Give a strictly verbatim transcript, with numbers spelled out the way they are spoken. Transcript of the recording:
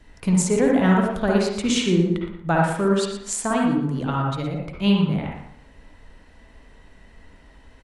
considered out of place to shoot by first sighting the object aimed at.